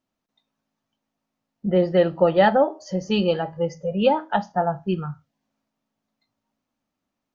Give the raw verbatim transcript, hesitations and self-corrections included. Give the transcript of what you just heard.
Desde el collado se sigue la crestería hasta la cima.